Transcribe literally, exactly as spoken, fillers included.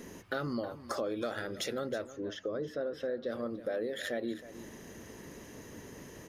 اما کایلا همچنان در فروشگاه‌های سراسر جهان برای خرید